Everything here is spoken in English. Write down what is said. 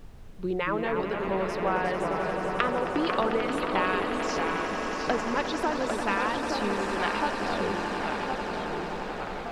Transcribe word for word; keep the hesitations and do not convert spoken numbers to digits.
We now know what the cause was, and I'll be honest that as much as I was sad to let her go,